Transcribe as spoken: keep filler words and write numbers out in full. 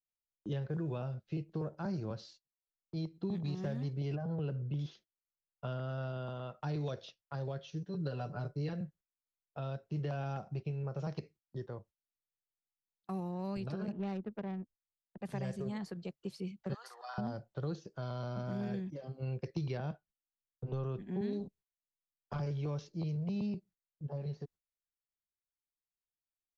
Yang kedua, fitur iOS itu bisa Mm-mm. dibilang lebih uh, iWatch. iWatch itu dalam artian uh, tidak bikin mata sakit gitu. Oh, itu Nah, ya itu peran ya itu referensinya subjektif sih. Terus? kedua. Terus uh, Mm-mm. yang ketiga, menurutku Mm-mm. iOS ini dari segi